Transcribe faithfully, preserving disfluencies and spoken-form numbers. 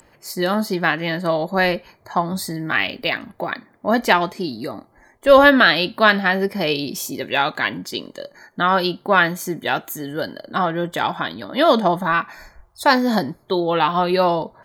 使用洗发精的时候，我会同时买两罐，我会交替用，就我会买一罐它是可以洗的比较干净的，然后一罐是比较滋润的，然后我就交换用，因为我头发算是很多，然后又